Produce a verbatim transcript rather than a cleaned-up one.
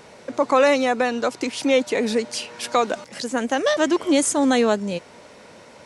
Pokolenia będą w tych śmieciach żyć. Szkoda. Chryzantemy według mnie są najładniejsze.